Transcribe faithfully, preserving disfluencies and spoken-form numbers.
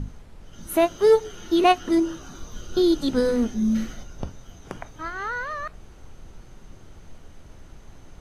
セブンイレブン、いい気分。